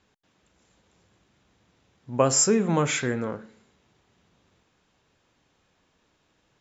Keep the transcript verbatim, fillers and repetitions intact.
басы в машину